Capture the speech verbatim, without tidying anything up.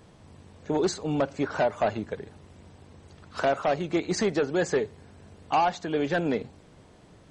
कि वो इस उम्मत की खैर खाही करे। खैर खाही के इसी जज्बे से आज टेलीविजन ने